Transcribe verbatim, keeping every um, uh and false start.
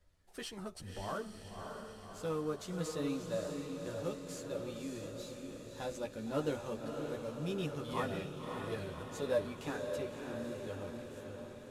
Fishing hooks barb? So what Chima's saying is that the hooks that we use has like another hook, like a mini hook yeah. on it, yeah. so that you can't take remove the hook.